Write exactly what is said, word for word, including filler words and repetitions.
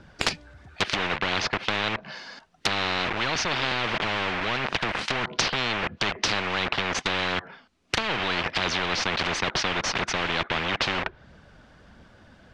if you're a Nebraska fan. Uh, we also have our one through fourteen Big Ten rankings there. Probably as you're listening to this episode, it's, it's already up on YouTube.